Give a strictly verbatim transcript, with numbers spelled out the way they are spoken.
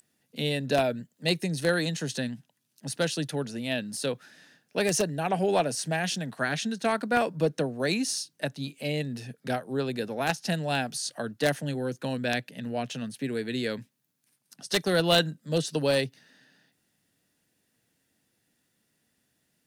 and um, make things very interesting, especially towards the end. So, like I said, not a whole lot of smashing and crashing to talk about, but the race at the end got really good. The last ten laps are definitely worth going back and watching on Speedway Video. Stickler had led most of the way.